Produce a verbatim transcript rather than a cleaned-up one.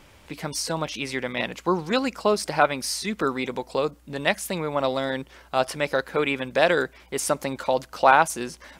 becomes so much easier to manage. We're really close to having super readable code. The next thing we want to learn uh, to make our code even better is something called classes.